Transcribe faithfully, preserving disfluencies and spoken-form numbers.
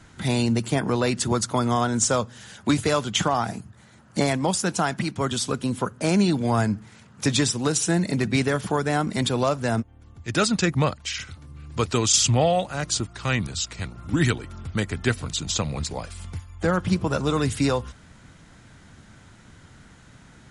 pain. They can't relate to what's going on. And so we fail to try. And most of the time, people are just looking for anyone to just listen and to be there for them and to love them. It doesn't take much, but those small acts of kindness can really make a difference in someone's life. There are people that literally feel